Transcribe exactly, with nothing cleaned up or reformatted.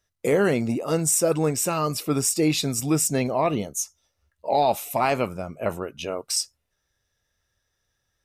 airing the unsettling sounds for the station's listening audience. All five of them Everett jokes.